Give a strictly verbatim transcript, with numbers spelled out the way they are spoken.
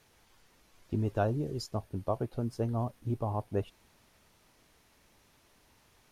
Die Medaille ist nach dem Baritonsänger Eberhard Wecht